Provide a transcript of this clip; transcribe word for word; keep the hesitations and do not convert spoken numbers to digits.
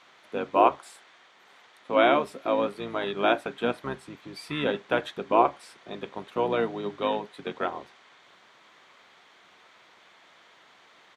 the box. So as I was doing my last adjustments, if you see, I touch the box and the controller will go to the ground.